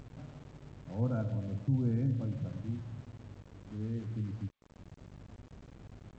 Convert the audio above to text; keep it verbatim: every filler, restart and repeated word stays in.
Ahora, cuando estuve en Paysandú, he felicitado